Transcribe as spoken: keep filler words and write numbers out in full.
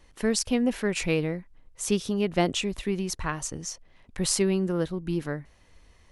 First came the fur trader, seeking adventure through these passes, pursuing the little beaver.